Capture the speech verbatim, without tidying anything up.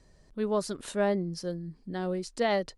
we wasn't friends, and now he's dead.